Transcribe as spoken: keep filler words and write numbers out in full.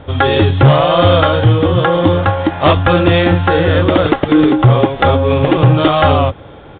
विसारो अपने सेवक को कबू ना